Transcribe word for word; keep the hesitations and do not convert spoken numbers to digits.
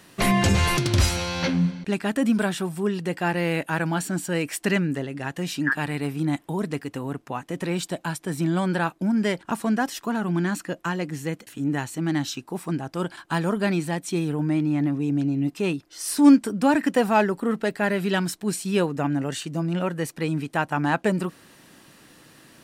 Plecată din Brașovul, de care a rămas însă extrem de legată și în care revine ori de câte ori poate, trăiește astăzi în Londra, unde a fondat școala românească Alex Z, fiind de asemenea și cofondator al organizației Romanian Women in U K. Sunt doar câteva lucruri pe care vi le-am spus eu, doamnelor și domnilor, despre invitata mea, pentru